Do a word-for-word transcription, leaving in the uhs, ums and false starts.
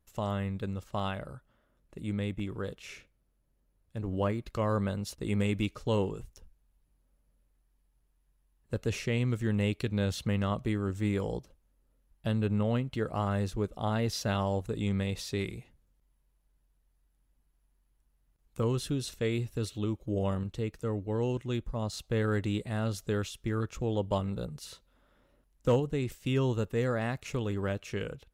find in the fire, that you may be rich, and white garments, that you may be clothed, that the shame of your nakedness may not be revealed, and anoint your eyes with eye salve, that you may see. Those whose faith is lukewarm take their worldly prosperity as their spiritual abundance. Though they feel that they are actually wretched,